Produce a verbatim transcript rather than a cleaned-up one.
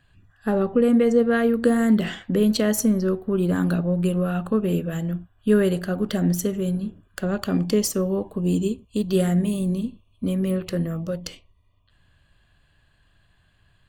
Abakulembeze ba Uganda benkyasinze okuwulira nga boogerwako be bano: Yoweri Kaguta Museveni, Kabaka Muteesa owookubiri, Idi Amin ne Milton Obote.